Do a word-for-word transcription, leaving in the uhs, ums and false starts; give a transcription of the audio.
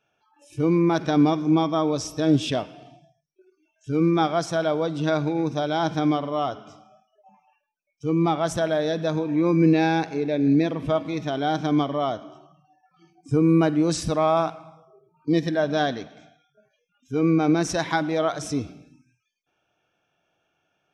ثم تمضمض واستنشق، ثم غسل وجهه ثلاث مرات، ثم غسل يده اليمنى إلى المرفق ثلاث مرات، ثم اليسرى مثل ذلك، ثم مسح برأسه